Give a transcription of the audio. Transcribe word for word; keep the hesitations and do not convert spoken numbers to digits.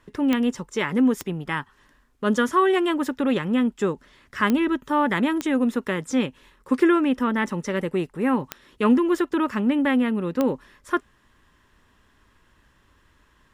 통량이 적지 않은 모습입니다. 먼저 서울 양양고속도로 양양 쪽 강일부터 남양주 요금소까지 구 킬로미터나 정체가 되고 있고요. 영동고속도로 강릉 방향으로도 서